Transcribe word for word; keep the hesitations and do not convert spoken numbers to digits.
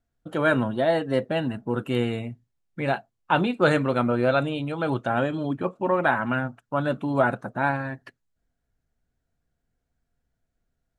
Que bueno, ya de- depende, porque, mira, a mí, por ejemplo, cuando yo era niño, me gustaba ver muchos programas, ponle tu Art Attack,